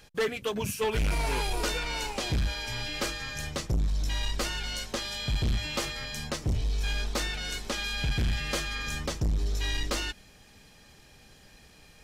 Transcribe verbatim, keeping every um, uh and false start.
Benito Mussolini.